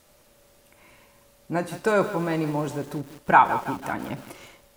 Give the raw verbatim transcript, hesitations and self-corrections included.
Znači, to je po meni možda tu pravo pitanje.